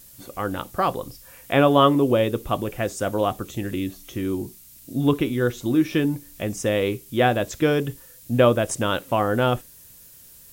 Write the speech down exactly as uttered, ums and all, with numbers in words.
are not problems. And along the way, the public has several opportunities to look at your solution and say, yeah, that's good. No, that's not far enough.